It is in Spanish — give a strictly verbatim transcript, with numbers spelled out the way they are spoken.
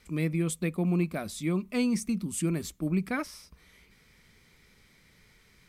medios de comunicación e instituciones públicas.